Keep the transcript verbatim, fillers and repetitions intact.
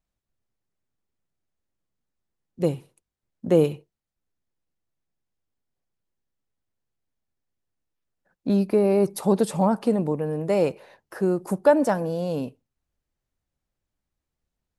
네, 네. 이게 저도 정확히는 모르는데 그 국감장이